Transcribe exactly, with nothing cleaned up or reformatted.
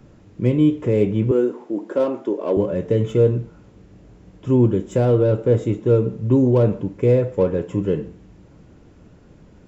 many caregiver who come to our attention through the child welfare system do want to care for their children